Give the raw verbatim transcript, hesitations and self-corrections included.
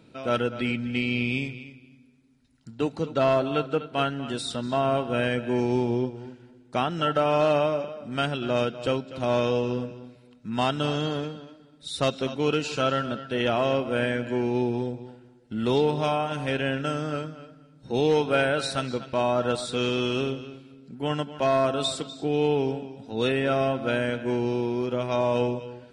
ਕਰ ਦੀਨੀ। ਦੁਖ ਦਾਲਦ ਪੰਜ ਸਮਾਵੈ ਗੋ, ਕਾਨੜਾ ਮਹਿਲਾ ਚੌਥਾ। ਮਨ ਸਤਿਗੁਰ ਸ਼ਰਨ ਧਿਆਵੈ ਗੋ, ਲੋਹਾ ਹਿਰਣ ਹੋਵੈ ਸੰਗ ਪਾਰਸ। ਗੁਣ ਪਾਰਸ ਕੋ ਹੋਇਆ ਵੈ ਗੋ, ਰਹਾਉ।